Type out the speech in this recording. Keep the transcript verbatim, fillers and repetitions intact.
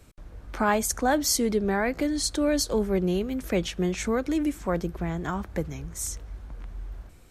Price Club sued American stores over name infringement shortly before the grand openings.